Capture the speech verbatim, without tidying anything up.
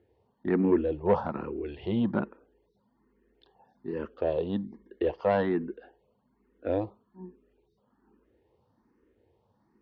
يا مولى الوهرة والهيبة، يا قايد يا قايد أه